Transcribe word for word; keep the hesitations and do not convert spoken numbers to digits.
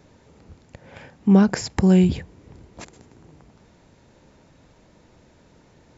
макс плей